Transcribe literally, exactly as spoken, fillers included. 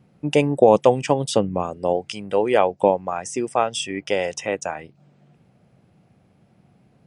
經過東涌順環路見到有個賣燒番薯嘅車仔